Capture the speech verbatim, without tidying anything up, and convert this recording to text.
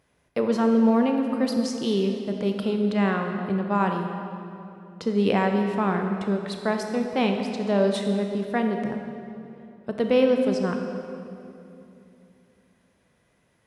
It was on the morning of Christmas Eve that they came down in a body to the Abbey farm to express their thanks to those who had befriended them, but the bailiff was not